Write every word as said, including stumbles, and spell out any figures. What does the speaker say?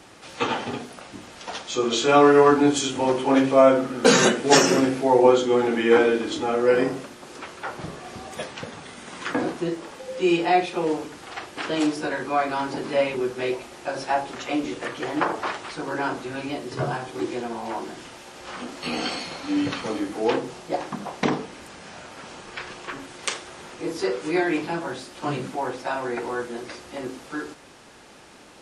So the salary ordinances, vote twenty-five and twenty-four, twenty-four was going to be added, it's not ready? The, the actual things that are going on today would make us have to change it again, so we're not doing it until after we get them all on there. The twenty-four? Yeah. It's it. We already have our twenty-four salary ordinance in.